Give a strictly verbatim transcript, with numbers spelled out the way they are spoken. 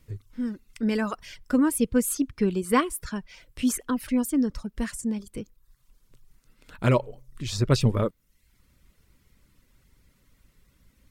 Mmh. Mais alors, comment c'est possible que les astres puissent influencer notre personnalité ? Alors, je ne sais pas si on va